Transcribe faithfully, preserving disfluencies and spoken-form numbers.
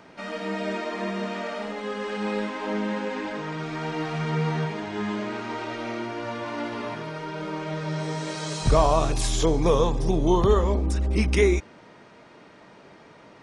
God so loved the world, he gave